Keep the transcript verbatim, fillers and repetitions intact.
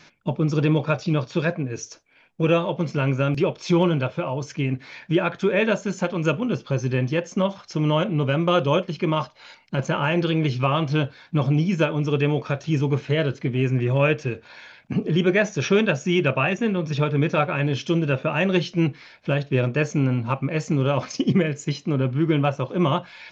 ob unsere Demokratie noch zu retten ist oder ob uns langsam die Optionen dafür ausgehen. Wie aktuell das ist, hat unser Bundespräsident jetzt noch zum neunten November deutlich gemacht, als er eindringlich warnte, noch nie sei unsere Demokratie so gefährdet gewesen wie heute. Liebe Gäste, schön, dass Sie dabei sind und sich heute Mittag eine Stunde dafür einrichten, vielleicht währenddessen ein Happen essen oder auch die E-Mails sichten oder bügeln, was auch immer.